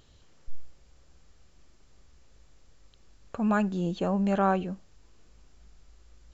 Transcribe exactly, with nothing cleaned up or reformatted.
помоги я умираю